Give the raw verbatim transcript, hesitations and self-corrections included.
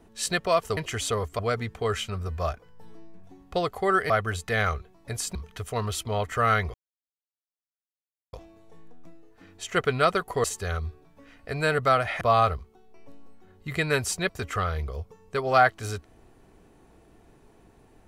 Snip off the inch or so of the webby portion of the butt. Pull a quarter inch fibers down and snip to form a small triangle. Strip another quarter stem and then about a half bottom. You can then snip the triangle that will act as a